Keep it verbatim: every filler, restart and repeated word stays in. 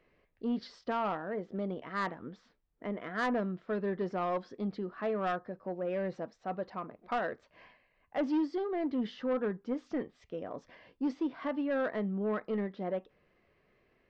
Each star is many atoms. An atom further dissolves into hierarchical layers of subatomic parts. As you zoom into shorter distance scales, you see heavier and more energetic